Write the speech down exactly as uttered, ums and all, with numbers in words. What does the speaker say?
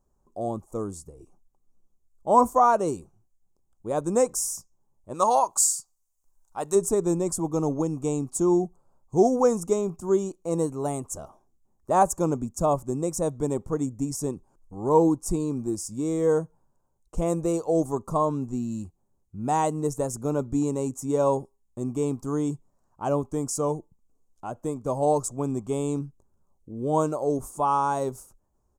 on Thursday. On Friday, we have the Knicks and the Hawks. I did say the Knicks were going to win game two. Who wins game three in Atlanta? That's going to be tough. The Knicks have been a pretty decent road team this year. Can they overcome the madness that's going to be in A T L in game three? I don't think so. I think the Hawks win the game one oh five